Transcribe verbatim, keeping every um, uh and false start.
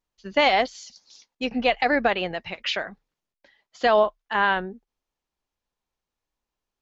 this, you can get everybody in the picture. So um,